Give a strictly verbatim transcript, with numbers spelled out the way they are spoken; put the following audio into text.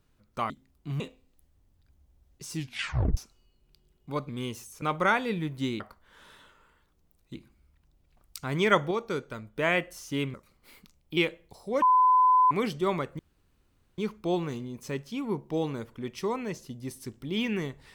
Так, мы сейчас, вот месяц, набрали людей, они работают там пять-семь, и хоть мы ждем от них полной инициативы, полной включенности, дисциплины,